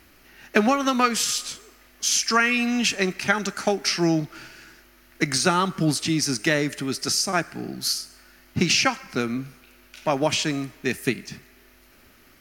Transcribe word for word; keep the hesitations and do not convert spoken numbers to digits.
And one of the most strange and countercultural examples Jesus gave to his disciples, he shocked them by washing their feet.